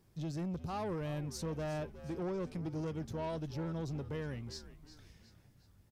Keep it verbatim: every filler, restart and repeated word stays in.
just in the power end so that the oil can be delivered to all the journals and the bearings.